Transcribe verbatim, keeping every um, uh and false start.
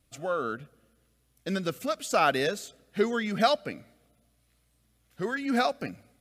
word. And then the flip side is, who are you helping? Who are you helping?